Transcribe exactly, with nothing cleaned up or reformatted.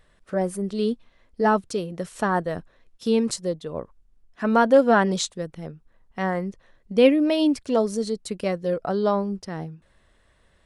Presently, Loveday, the father, came to the door. Her mother vanished with him, and they remained closeted together a long time.